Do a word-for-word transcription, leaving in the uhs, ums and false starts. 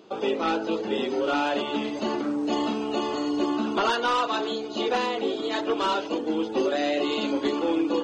Mi faccio figurare, ma la nova vinci bene a trovato costureri,